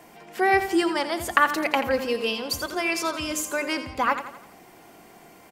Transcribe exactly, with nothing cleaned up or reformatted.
For a few minutes after every few games, the players will be escorted back